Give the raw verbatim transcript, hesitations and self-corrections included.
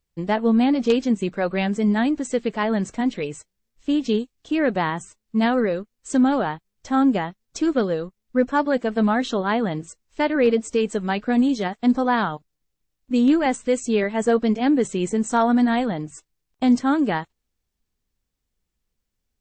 that will manage agency programs in nine Pacific Islands countries: Fiji, Kiribati, Nauru, Samoa, Tonga, Tuvalu, Republic of the Marshall Islands, Federated States of Micronesia, and Palau. The U S this year has opened embassies in Solomon Islands and Tonga.